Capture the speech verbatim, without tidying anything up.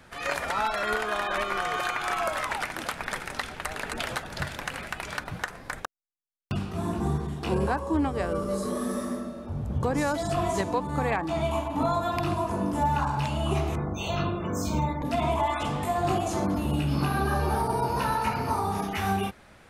Ongaku no Girls, coreos de pop coreano.